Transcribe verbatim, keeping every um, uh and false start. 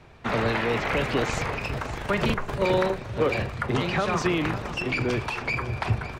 It's breathless. twenty all. Look, he comes in in the